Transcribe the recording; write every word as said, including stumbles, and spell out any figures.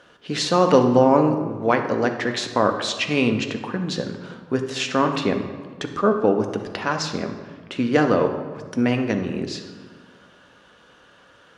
He saw the long, white electric sparks change to crimson with the strontium, to purple with the potassium, to yellow with the manganese.